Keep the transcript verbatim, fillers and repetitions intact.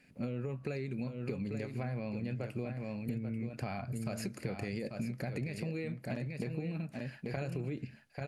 uh, roleplay đúng không? Kiểu mình nhập vai vào nhân vật luôn, mình thỏa thỏa sức kiểu thể hiện cá tính ở trong game, cái đấy cũng khá là thú vị.